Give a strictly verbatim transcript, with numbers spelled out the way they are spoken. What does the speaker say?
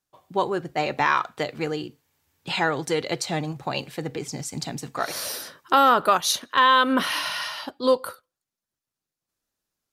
what were they about that really heralded a turning point for the business in terms of growth? Oh, gosh. Um, look,